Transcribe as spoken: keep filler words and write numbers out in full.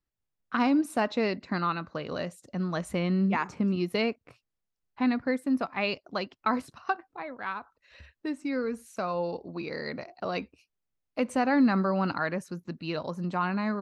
I'm such a turn on a playlist and listen yeah. to music kind of person. So I like our Spotify Wrapped this year was so weird. Like it said our number one artist was the Beatles, and John and I